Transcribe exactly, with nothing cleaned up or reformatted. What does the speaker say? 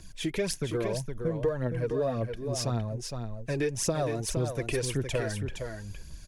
She kissed the she girl, kissed the girl whom Bernard had Bernard loved had in silence, silence, and in silence, and in silence was the kiss was returned. The kiss returned.